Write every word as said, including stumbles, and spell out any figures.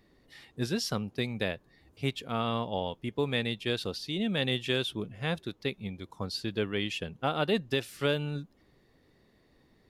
Is this something that H R or people managers or senior managers would have to take into consideration? Are, are there different